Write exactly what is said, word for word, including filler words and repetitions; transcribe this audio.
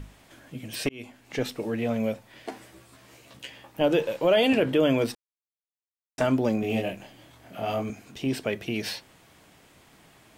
you can see just what we're dealing with. Now, the, what I ended up doing was assembling the unit um, piece by piece.